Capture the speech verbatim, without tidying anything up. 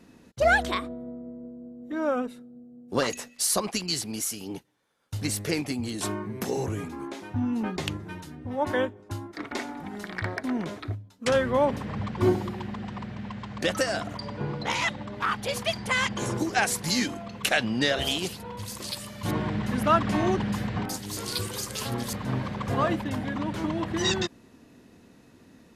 Do you like her? Yes. Wait, something is missing. This painting is boring. Hmm. Okay. Hmm. There you go. Better. Artistic touch. Who asked you, Canary? Is that good? I think it looks okay.